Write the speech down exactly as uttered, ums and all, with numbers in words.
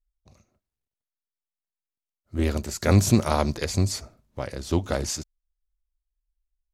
Während des ganzen Abendessens war er so geistesgegenwärtig,